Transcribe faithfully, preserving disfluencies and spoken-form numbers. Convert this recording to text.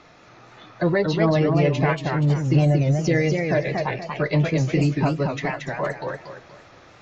Originally, the attraction was seen as a serious prototype for intercity public transport.